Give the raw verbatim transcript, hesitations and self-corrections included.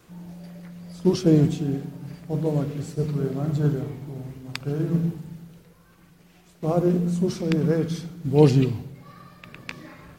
Slušajući odlomak iz Svetog Evanđelja po Mateju, stvari slušali reč Božju.